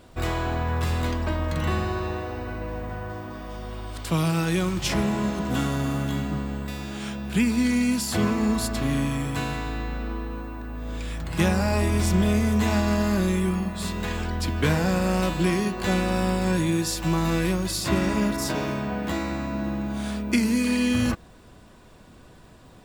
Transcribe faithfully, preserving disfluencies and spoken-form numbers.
В Твоем чудном присутствии я изменяюсь, Тебя облекаюсь, мое сердце.